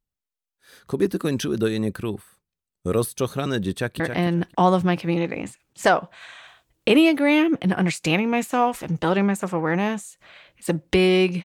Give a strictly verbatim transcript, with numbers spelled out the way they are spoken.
Kobiety kończyły dojenie krów. Rozczochrane dzieciaki. In all of my communities. So, Enneagram and understanding myself and building my self-awareness is a big